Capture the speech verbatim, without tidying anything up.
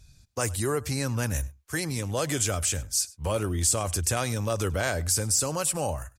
Like European linen, premium luggage options, buttery soft Italian leather bags, and so much more.